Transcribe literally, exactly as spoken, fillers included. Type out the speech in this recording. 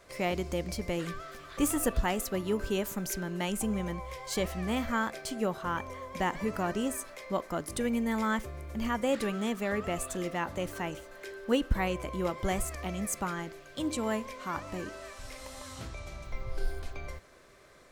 created them to be. This is a place where you'll hear from some amazing women, share from their heart to your heart about who God is, what God's doing in their life, and how they're doing their very best to live out their faith. We pray that you are blessed and inspired. Enjoy Heartbeat.